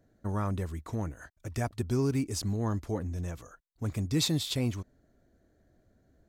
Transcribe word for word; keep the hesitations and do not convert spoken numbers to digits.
around every corner, adaptability is more important than ever. When conditions change...